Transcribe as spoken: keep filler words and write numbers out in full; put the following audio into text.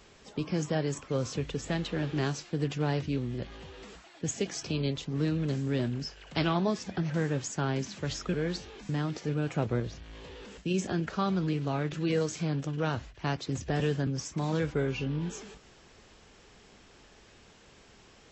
because that is closer to center of mass for the drive unit. The sixteen inch aluminum rims, an almost unheard of size for scooters, mount the road rubbers. These uncommonly large wheels handle rough patches better than the smaller versions.